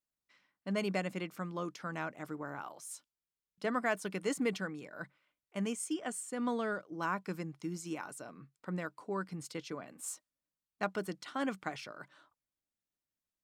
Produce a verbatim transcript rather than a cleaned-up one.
And then he benefited from low turnout everywhere else. Democrats look at this midterm year, and they see a similar lack of enthusiasm from their core constituents. That puts a ton of pressure